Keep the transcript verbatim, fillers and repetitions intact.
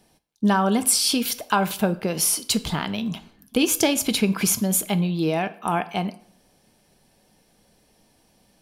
Now let's shift our focus to planning. These days between Christmas and New Year are an